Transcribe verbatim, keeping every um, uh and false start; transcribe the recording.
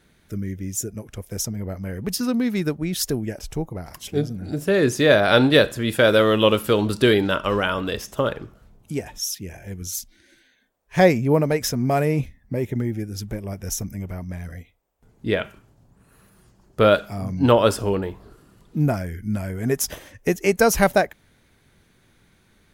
the movies that knocked off There's Something About Mary, which is a movie that we've still yet to talk about, actually, isn't it? It is, yeah. And yeah, to be fair, there were a lot of films doing that around this time. Yes, yeah. It was, hey, you want to make some money? Make a movie that's a bit like There's Something About Mary. Yeah. But um, not as horny. No, no. And it's it, it does have that